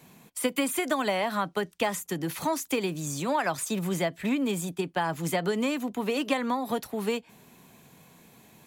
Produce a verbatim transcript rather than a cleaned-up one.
C'était C'est dans l'air, un podcast de France Télévisions. Alors s'il vous a plu, n'hésitez pas à vous abonner. Vous pouvez également retrouver